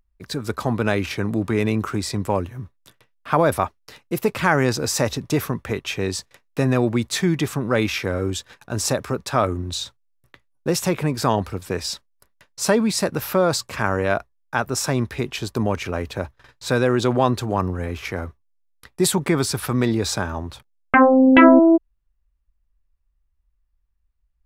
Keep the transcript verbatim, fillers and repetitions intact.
of the combination will be an increase in volume. However, if the carriers are set at different pitches, then there will be two different ratios and separate tones. Let's take an example of this. Say we set the first carrier at the same pitch as the modulator, so there is a one to one ratio. This will give us a familiar sound.